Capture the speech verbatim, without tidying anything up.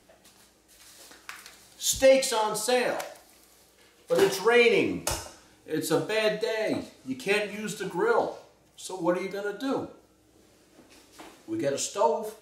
Steaks on sale, but it's raining. It's a bad day. You can't use the grill. So what are you gonna do? We get a stove.